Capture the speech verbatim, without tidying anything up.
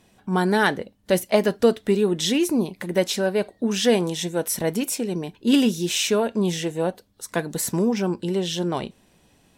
Монады. То есть это тот период жизни, когда человек уже не живет с родителями или еще не живет как бы с мужем или с женой.